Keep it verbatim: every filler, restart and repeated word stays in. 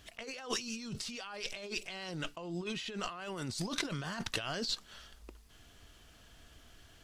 A L E U T I A N, Aleutian Islands. Look at a map, guys.